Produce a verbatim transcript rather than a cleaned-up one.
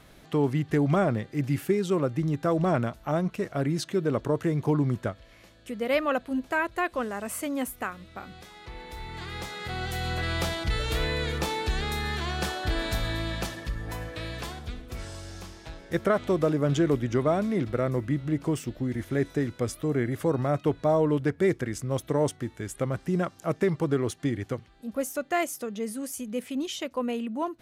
vite umane e difeso la dignità umana, anche a rischio della propria incolumità. Chiuderemo la puntata con la rassegna stampa. È tratto dall'Evangelo di Giovanni, il brano biblico su cui riflette il pastore riformato Paolo De Petris, nostro ospite stamattina a Tempo dello Spirito. In questo testo Gesù si definisce come il buon